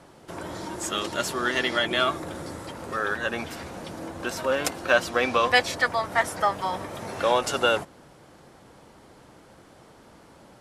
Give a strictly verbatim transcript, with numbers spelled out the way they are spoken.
So that's where we're heading right now. We're heading this way, past Rainbow. Vegetable Festival. Going to the